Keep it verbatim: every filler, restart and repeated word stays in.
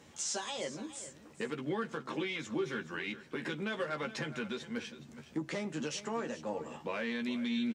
Science? If it weren't for Klee's wizardry, we could never have attempted this mission. You came to destroy the Golem. By any means